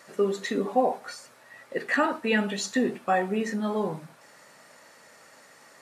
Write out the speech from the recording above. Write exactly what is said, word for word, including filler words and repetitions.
those two hawks, it can't be understood by reason alone.